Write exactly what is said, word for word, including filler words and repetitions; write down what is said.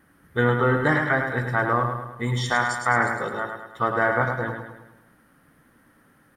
به مقدار ده قطعه طلا به این شخص قرض دادم تا در وقت